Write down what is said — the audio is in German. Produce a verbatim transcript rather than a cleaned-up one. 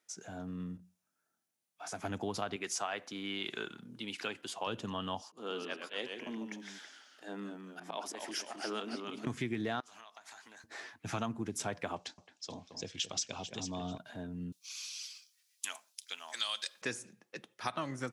ähm, war es einfach eine großartige Zeit, die, die mich, glaube ich, bis heute immer noch äh, sehr prägt und ähm, einfach auch sehr viel Spaß, also, also nicht nur viel gelernt, sondern auch einfach eine, eine verdammt gute Zeit gehabt. So, sehr viel Spaß gehabt. Aber, ähm, ja, genau. Genau. Das Partnerorganisation